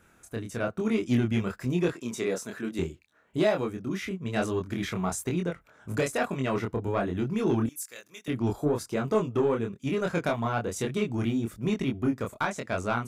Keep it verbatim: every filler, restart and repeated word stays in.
о литературе и любимых книгах интересных людей. Я его ведущий, меня зовут Гриша Мастридер. В гостях у меня уже побывали Людмила Улицкая, Дмитрий Глуховский, Антон Долин, Ирина Хакамада, Сергей Гуриев, Дмитрий Быков, Ася Казанская.